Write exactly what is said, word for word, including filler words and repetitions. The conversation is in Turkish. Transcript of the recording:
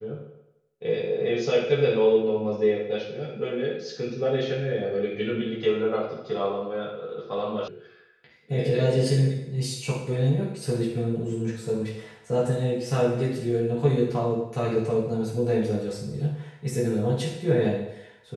Ee, ev sahipleri de ne olur ne olmaz diye yaklaşmıyor. Böyle sıkıntılar yaşanıyor yani. Böyle günübirlik evler artık kiralanmaya e, falan başlıyor. E, kiracı Ee, için hiç çok bir önemi yok ki sözleşmenin uzunmuş kısamış. Zaten ev sahibi getiriyor önüne koyuyor ta taahhüt taahhütnamesi burada imzalayacaksın diyor. İstediğin zaman çık diyor yani.